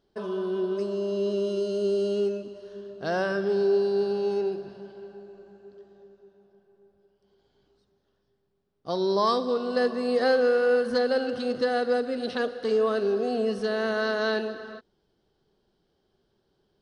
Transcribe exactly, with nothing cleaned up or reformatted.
آمين. الله الذي أنزل الكتاب بالحق والميزان